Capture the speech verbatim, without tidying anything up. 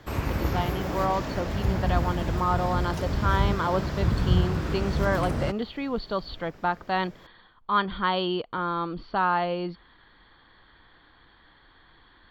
the designing world, so he knew that I wanted to model. And at the time, I was fifteen. Things were like, the industry was still strict back then on height, um, size.